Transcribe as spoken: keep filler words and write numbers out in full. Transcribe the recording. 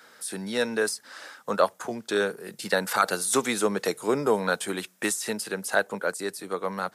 Funktionierendes und auch Punkte, die dein Vater sowieso mit der Gründung natürlich bis hin zu dem Zeitpunkt, als ihr jetzt übernommen habt,